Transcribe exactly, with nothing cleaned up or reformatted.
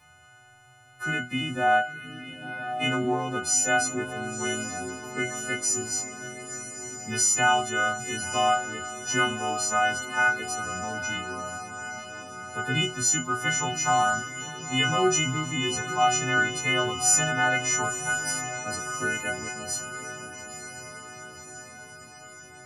Could it be that, in a world obsessed with wins and quick fixes, nostalgia is bought with jumbo-sized packets of emoji love? But beneath the superficial charm, the Emoji Movie is a cautionary tale of cinematic shortcuts, as a critic I've witnessed.